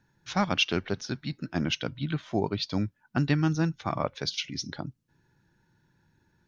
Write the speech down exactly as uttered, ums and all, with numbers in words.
Fahrradstellplätze bieten eine stabile Vorrichtung, an der man sein Fahrrad festschließen kann.